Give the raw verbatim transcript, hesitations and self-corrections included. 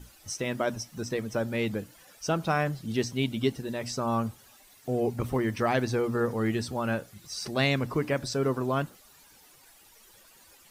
stand by the, the statements I've made, but sometimes you just need to get to the next song or before your drive is over, or you just want to slam a quick episode over lunch.